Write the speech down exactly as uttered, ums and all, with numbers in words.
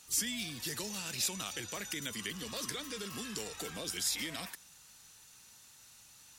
Sí, llegó a Arizona el parque navideño más grande del mundo, con más de cien actos.